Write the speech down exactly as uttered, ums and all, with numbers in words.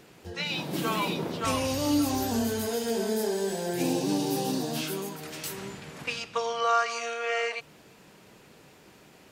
People, are you ready?